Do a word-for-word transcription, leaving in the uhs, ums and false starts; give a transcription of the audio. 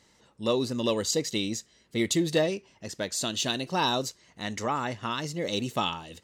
Lows in the lower sixties. For your Tuesday, expect sunshine and clouds and dry, highs near eighty-five.